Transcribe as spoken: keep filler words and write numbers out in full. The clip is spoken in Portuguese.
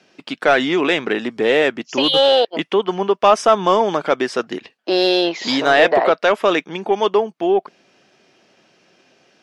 que caiu, lembra? Ele bebe tudo. Sim. E todo mundo passa a mão na cabeça dele. Isso. E na verdade. época até eu falei que me incomodou um pouco.